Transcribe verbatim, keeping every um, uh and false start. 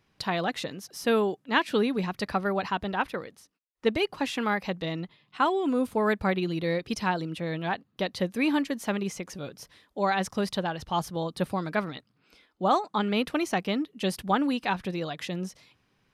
Thai elections, so naturally we have to cover what happened afterwards. The big question mark had been, how will Move Forward Party leader Pita Limjaroenrat get to three hundred seventy-six votes, or as close to that as possible, to form a government? Well, on May twenty-second, just one week after the elections,